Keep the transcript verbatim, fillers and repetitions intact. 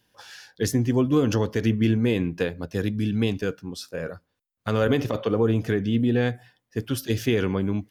Resident Evil due è un gioco terribilmente, ma terribilmente d'atmosfera. Hanno veramente fatto un lavoro incredibile. Se tu stai fermo in un